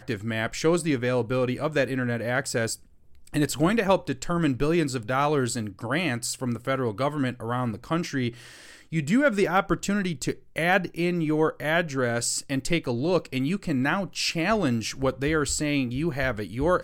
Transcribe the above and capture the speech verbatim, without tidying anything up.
map shows the availability of that internet access, and it's going to help determine billions of dollars in grants from the federal government around the country. You do have the opportunity to add in your address and take a look, and you can now challenge what they are saying you have at your